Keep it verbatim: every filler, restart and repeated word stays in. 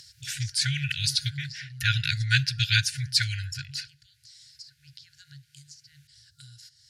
auch Funktionen ausdrücken, deren Argumente bereits Funktionen sind.